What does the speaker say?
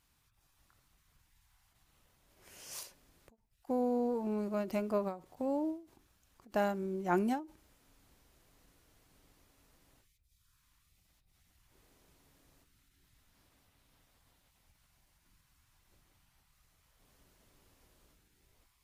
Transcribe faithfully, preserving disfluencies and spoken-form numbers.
볶고 음, 이건 된 것 같고 그다음 양념